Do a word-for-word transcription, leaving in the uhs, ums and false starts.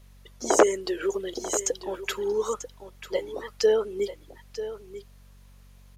Une dizaine de journalistes entourent l'animateur Nick